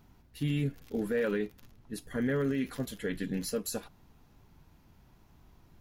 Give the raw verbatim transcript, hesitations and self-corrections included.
P. ovale is primarily concentrated in sub-Saharan